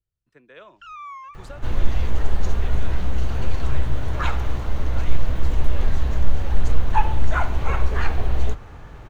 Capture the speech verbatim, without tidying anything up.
텐데요.